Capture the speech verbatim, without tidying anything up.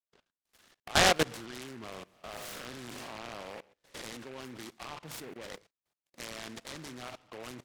I have a dream of uh, earning a mile and going the opposite way and ending up going